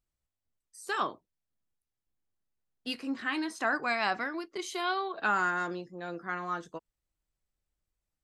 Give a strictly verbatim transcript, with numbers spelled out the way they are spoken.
So you can kind of start wherever with the show. Um, you can go in chronological